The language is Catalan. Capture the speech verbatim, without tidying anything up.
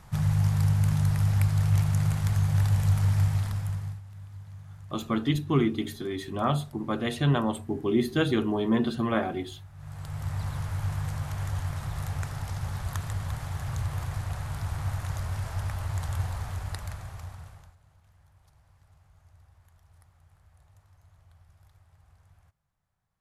Els partits polítics tradicionals competeixen amb els populistes i els moviments assemblearis.